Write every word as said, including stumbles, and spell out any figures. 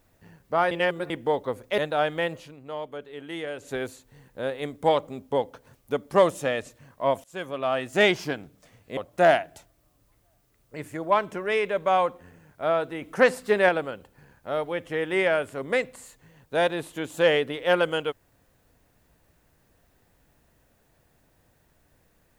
by the empty book of, and I mentioned Norbert Elias's uh, important book, The Process of Civilization. About that. If you want to read about uh, the Christian element, uh, which Elias omits, that is to say, the element of